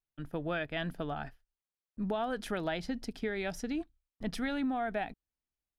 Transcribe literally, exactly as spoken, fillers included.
for work and for life. While it's related to curiosity, it's really more about